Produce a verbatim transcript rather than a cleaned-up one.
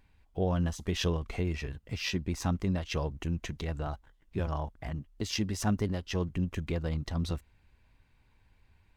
or on a special occasion. It should be something that you'll do together, you know, and it should be something that you'll do together in terms of